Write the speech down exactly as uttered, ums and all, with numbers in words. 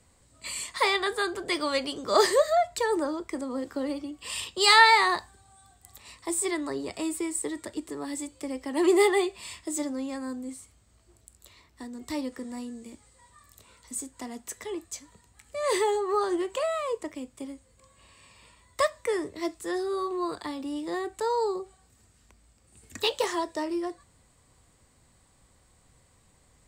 はやなさんとってごめんリンゴ今日の僕のこれにいやや走るの嫌、遠征するといつも走ってるから見習い走るの嫌なんです。あの体力ないんで走ったら疲れちゃうもう動けないとか言ってる。たっくん初訪問ありがとう。Thank youハートありがとう。